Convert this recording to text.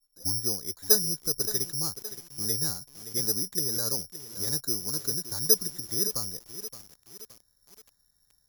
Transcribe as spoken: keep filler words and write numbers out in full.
கொஞ்சம் extra news paper கிடைக்குமா? இல்லைன்னா எங்க வீட்டுல எல்லாரும் எனக்கு உனக்குன்னு சண்டை பிடிச்சுக்கிட்டே இருப்பாங்க.